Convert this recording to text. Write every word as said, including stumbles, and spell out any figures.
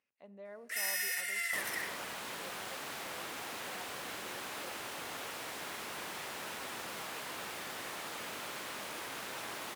And there was all the other stuff.